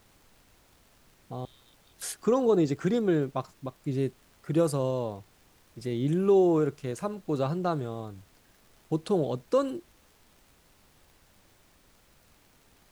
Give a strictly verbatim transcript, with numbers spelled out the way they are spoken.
어, 그런 거는 이제 그림을 막, 막 이제 그려서 이제 일로 이렇게 삼고자 한다면 보통 어떤,